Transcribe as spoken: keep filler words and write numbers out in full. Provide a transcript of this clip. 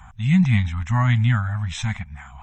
The Indians were drawing nearer every second now.